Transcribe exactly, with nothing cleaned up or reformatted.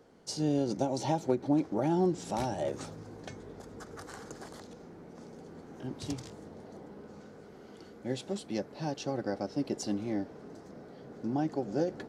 This is, that was halfway point, round five. Oopsie. There's supposed to be a patch autograph. I think it's in here. Michael Vick.